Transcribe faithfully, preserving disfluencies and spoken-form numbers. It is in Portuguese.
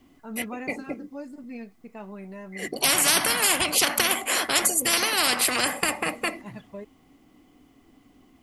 A memória só depois do vinho que fica ruim, né, amiga? Exatamente, até antes dele é ótima. É, foi